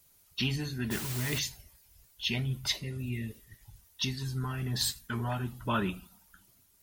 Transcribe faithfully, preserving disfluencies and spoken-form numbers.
Jesus with erased genitalia, Jesus minus erotic body.